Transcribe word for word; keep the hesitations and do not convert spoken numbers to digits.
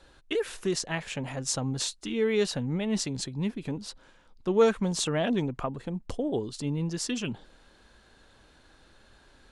If this action had some mysterious and menacing significance, the workmen surrounding the publican paused in indecision.